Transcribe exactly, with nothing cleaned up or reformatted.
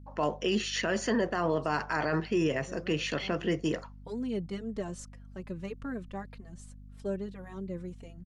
Pobl eisoes yn y ddalfa ar amheuaeth o geisio llofruddio. Only a dim dusk, like a vapor of darkness, floated around everything.